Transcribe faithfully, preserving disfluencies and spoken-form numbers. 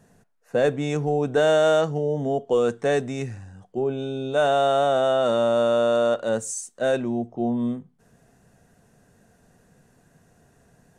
فبهداه مقتده قل لا أسألكم